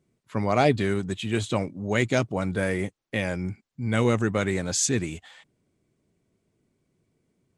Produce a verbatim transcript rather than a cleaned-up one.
from what I do, that you just don't wake up one day and know everybody in a city.